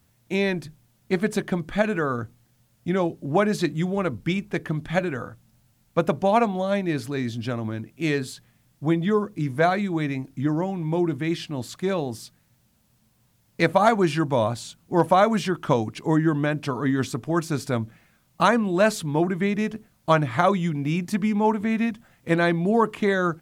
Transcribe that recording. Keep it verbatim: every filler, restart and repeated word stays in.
And if it's a competitor, you know, what is it? You want to beat the competitor. But the bottom line is, ladies and gentlemen, is when you're evaluating your own motivational skills, if I was your boss, or if I was your coach, or your mentor, or your support system, I'm less motivated on how you need to be motivated, and I more care